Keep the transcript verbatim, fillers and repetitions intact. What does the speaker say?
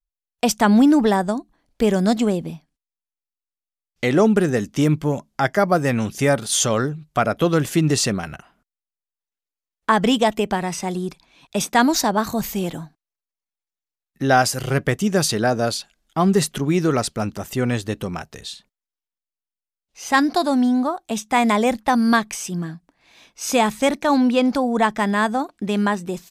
Está muy nublado, pero no llueve. El hombre del tiempo acaba de anunciar sol para todo el fin de semana. Abrígate para salir. Estamos abajo cero. Las repetidas heladas han destruido las plantaciones de tomates. Santo Domingo está en alerta máxima. Se acerca un viento huracanado de más de